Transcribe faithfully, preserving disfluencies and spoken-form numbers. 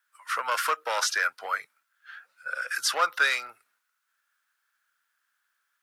from a football standpoint, uh, it's one thing